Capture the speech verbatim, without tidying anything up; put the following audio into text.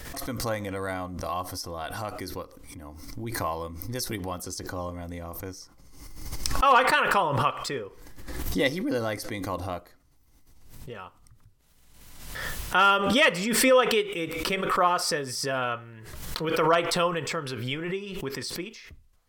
Huck's been playing it around the office a lot. Huck is what, you know, we call him. That's what he wants us to call him around the office. Oh, I kind of call him Huck, too. Yeah, he really likes being called Huck. Yeah. Um, yeah, did you feel like it, it came across as um, with the right tone in terms of unity with his speech?